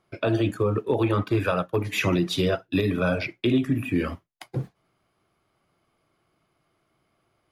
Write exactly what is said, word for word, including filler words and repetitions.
agricole orienté vers la production laitière, l'élevage et les cultures.